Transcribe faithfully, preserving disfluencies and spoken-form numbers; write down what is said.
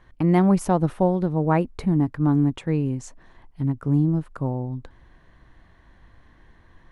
and then we saw the fold of a white tunic among the trees, and a gleam of gold.